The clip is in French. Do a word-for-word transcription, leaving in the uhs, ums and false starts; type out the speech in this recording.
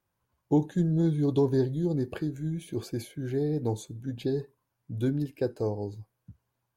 Aucune mesure d'envergure n'est prévue sur ces sujets dans ce budget deux mille quatorze.